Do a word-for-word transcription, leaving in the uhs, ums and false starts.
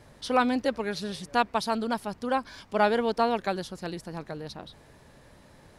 solamente porque se les está pasando una factura por haber votado alcaldes socialistas y alcaldesas.